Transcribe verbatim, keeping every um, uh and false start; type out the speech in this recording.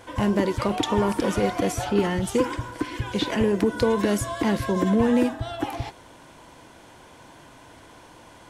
emberi kapcsolat, azért ez hiányzik, és előbb-utóbb ez el fog múlni.